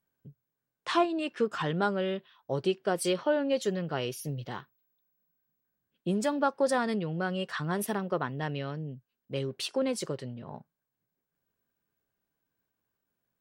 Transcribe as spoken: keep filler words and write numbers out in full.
타인이 그 갈망을 어디까지 허용해 주는가에 있습니다. 인정받고자 하는 욕망이 강한 사람과 만나면 매우 피곤해지거든요.